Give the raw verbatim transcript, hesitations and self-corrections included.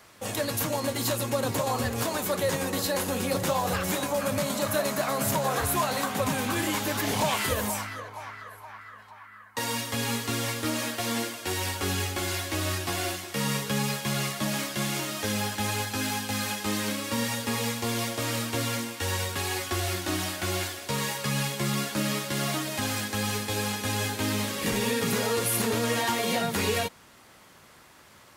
Kan du tro men det känns som bara planet. Kom vi fuckar ur, det känns nog helt galet. Vill du vara med mig, jag tar inte ansvaret. Så allihopa nu, nu river vi haket.